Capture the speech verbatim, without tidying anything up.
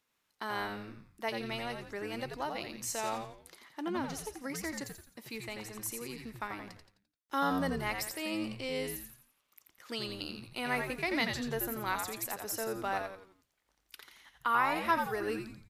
um, that you may like really end up loving. So I don't know, just like research a, a few things and see what you can find. Um, the next thing is cleaning, and I think I mentioned this in last week's episode, but I have really